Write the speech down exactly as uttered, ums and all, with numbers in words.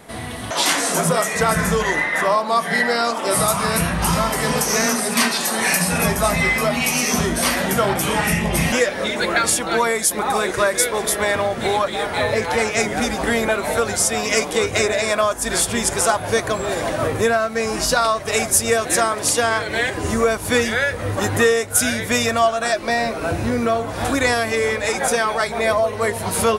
What's up, Chocolate Zulu? So all my females that's out there trying to get this name in the industry, they like the U F C T V. You know what it is. Yeah, it's your boy Ace McGlick, spokesman on board, a k a. Petey Green of the Philly scene, a k a the A and R to the streets, because I pick them. You know what I mean? Shout out to A T L, Time to Shine, U F E, you dig, T V and all of that, man. You know, we down here in A-Town right now, all the way from Philly.